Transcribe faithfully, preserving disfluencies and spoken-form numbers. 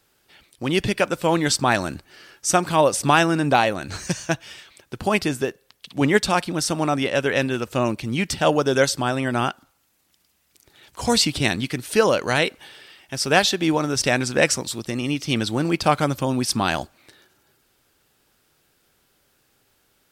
When you pick up the phone, you're smiling. Some call it smiling and dialing. The point is that when you're talking with someone on the other end of the phone, can you tell whether they're smiling or not? Of course you can. You can feel it, right? And so that should be one of the standards of excellence within any team, is when we talk on the phone, we smile.